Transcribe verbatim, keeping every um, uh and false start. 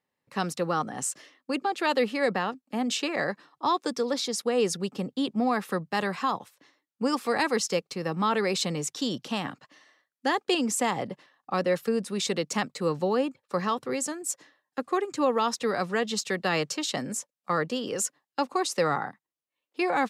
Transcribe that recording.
comes to wellness, we'd much rather hear about and share all the delicious ways we can eat more for better health. We'll forever stick to the moderation is key camp. That being said, are there foods we should attempt to avoid for health reasons? According to a roster of registered dietitians, R Ds, of course there are. Here are